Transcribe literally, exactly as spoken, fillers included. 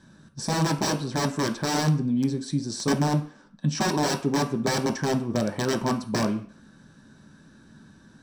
The song hip-hop is heard for a time, then the music ceases suddenly, and shortly afterward the dog returns without a hair upon its body.